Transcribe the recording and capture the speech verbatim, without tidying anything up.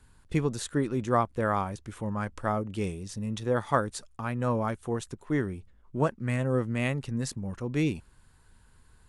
People discreetly drop their eyes before my proud gaze, and into their hearts I know I force the query, what manner of man can this mortal be?